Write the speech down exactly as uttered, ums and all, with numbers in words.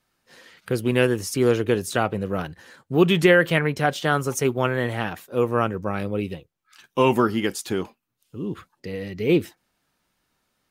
because we know that the Steelers are good at stopping the run. We'll do Derrick Henry touchdowns. Let's say one and a half. Over, under, Brian. What do you think? Over, he gets two. Ooh, D- Dave.